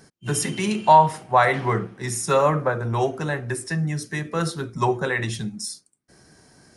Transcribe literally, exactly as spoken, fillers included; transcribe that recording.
The city of Wildwood is served by the local and distant newspapers with local editions.